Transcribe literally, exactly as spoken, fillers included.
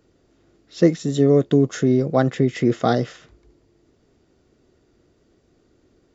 six zero two three one three three five